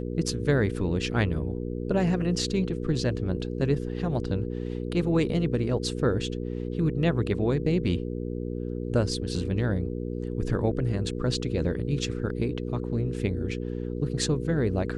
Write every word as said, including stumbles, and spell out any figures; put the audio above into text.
It's very foolish, I know, but I have an instinctive presentiment that if Hamilton gave away anybody else first, he would never give away Baby." Thus Missus Veneering, with her open hands pressed together and each of her eight aquiline fingers looking so very like